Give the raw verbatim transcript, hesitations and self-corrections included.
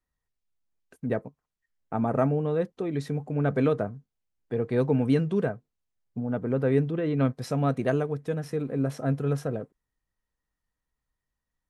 Ya, pues. Amarramos uno de estos y lo hicimos como una pelota, pero quedó como bien dura, como una pelota bien dura y nos empezamos a tirar la cuestión hacia el, en la- adentro de la sala.